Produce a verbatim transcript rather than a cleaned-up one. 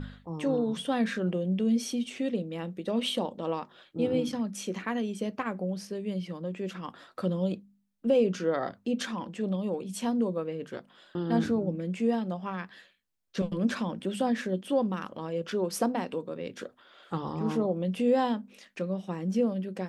就哦，算是伦敦西区里面比较小的了。因为嗯像其他的一些大公司运行的剧场，可能位置一场就能有一千多个位置，但是我嗯嗯们剧院的话，整场就算是坐满了，也只有三百多个位置。就是我哦。们剧院整个环境就感。